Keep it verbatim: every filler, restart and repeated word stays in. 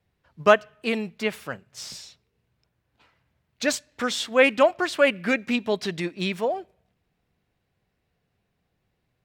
but indifference. Just persuade, don't persuade good people to do evil.